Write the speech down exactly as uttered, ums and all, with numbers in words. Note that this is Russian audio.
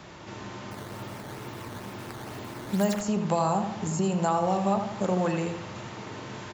натиба зейналова роли